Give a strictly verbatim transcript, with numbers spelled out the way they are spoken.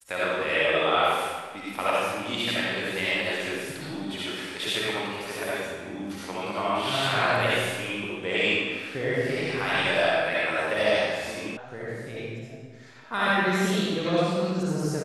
célula dela lá, e falar assim, ixi, a minha desenha é seu estúdio, deixa eu ver como que você faz tudo, vamos tomar um chá, né, assim, tudo bem. Perfeito. Rainha da Inglaterra, assim. Perfeito. Ah, mas sim, eu gosto muito das músicas.